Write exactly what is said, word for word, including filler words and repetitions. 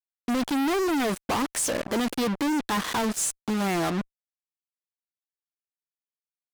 making no more of Boxer than if he had been a house lamb.